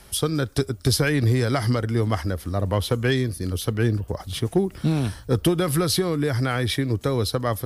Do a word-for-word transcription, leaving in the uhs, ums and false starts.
وصلنا التسعين هي الأحمر اليوم احنا في الأربعة وسبعين اثنين وسبعين واحد يقول. التو دانفلاسيون اللي احنا عايشينه توا سبعة